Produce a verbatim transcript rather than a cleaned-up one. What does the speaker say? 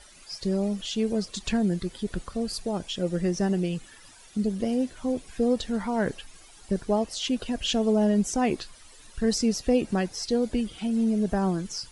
Still she was determined to keep a close watch over his enemy, and a vague hope filled her heart that whilst she kept Chauvelin in sight, Percy's fate might still be hanging in the balance.